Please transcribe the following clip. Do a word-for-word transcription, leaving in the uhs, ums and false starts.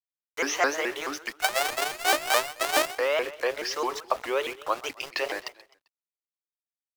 This has reduced the episodes uploaded on the internet.